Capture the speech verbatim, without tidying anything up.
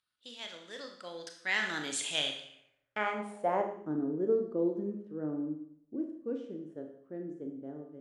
He had a little gold crown on his head, and sat on a little golden throne with cushions of crimson velvet.